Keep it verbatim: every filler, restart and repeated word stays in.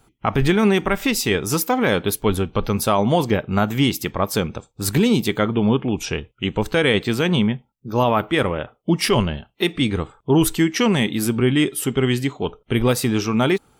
Определенные профессии заставляют использовать потенциал мозга на двести процентов. Взгляните, как думают лучшие, и повторяйте за ними. Глава первая. Ученые. Эпиграф. Русские ученые изобрели супервездеход. Пригласили журналистов.